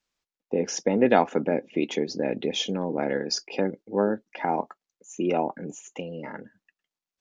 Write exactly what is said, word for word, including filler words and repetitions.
The expanded alphabet features the additional letters Kver, Kalk, Ciel and Stan.